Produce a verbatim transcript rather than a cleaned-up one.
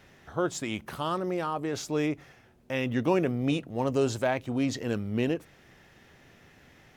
Hurts the economy, obviously, and you're going to meet one of those evacuees in a minute.